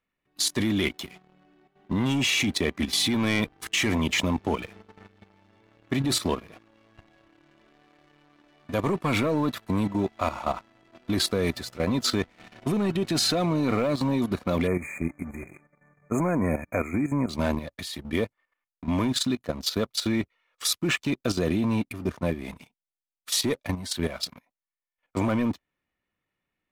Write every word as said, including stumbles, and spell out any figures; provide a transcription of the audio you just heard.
Стрелеки. Не ищите апельсины в черничном поле. Предисловие. Добро пожаловать в книгу «Ага». Листая эти страницы, вы найдете самые разные вдохновляющие идеи. Знания о жизни, знания о себе, мысли, концепции, вспышки озарений и вдохновений. Все они связаны. В момент